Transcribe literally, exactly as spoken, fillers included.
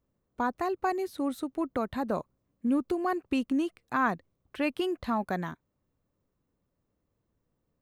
ᱯᱟᱛᱟᱞᱯᱟᱱᱤ ᱥᱩᱨᱥᱩᱯᱩᱨ ᱴᱚᱴᱷᱟ ᱫᱚ ᱧᱩᱛᱩᱢᱟᱱ ᱯᱤᱠᱱᱤᱠ ᱟᱨ ᱴᱨᱮᱠᱤᱝ ᱴᱷᱟᱣ ᱠᱟᱱᱟ ᱾